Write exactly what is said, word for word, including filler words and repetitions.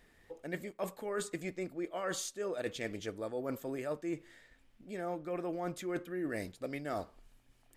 And if you, of course, if you think we are still at a championship level when fully healthy, you know, go to the one, two, or three range. Let me know.